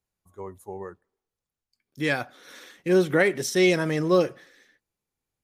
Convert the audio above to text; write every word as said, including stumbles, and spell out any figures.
going forward. Yeah, it was great to see. And I mean, look,